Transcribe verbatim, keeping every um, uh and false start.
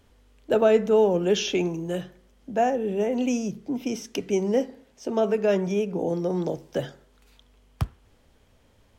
Det var i dårlig skyngne, bare en liten fiskepinne som hadde gangi gående om nåttet.